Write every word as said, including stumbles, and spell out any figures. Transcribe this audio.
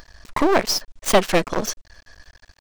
"Of course," said Freckles.